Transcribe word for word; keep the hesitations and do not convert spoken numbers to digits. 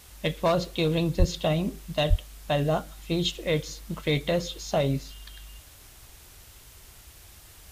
It was during this time that Bella reached its greatest size.